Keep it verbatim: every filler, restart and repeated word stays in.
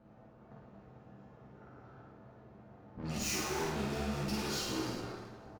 Ничего меня не интересует.